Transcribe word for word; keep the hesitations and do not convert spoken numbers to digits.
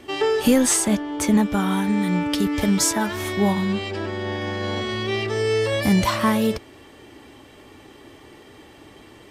He'll sit in a barn and keep himself warm, and hide